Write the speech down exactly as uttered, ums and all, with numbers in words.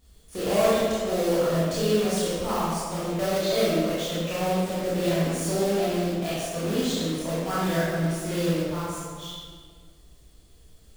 The orange ball and a team-whistle pass from the village inn which had drawn from the mere absorbing exclamations of wonder and misleading passage.